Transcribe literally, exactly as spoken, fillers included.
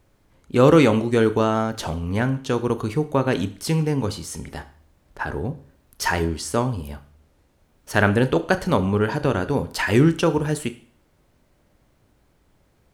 여러 연구 결과 정량적으로 그 효과가 입증된 것이 있습니다. 바로 자율성이에요. 사람들은 똑같은 업무를 하더라도 자율적으로 할 수 있...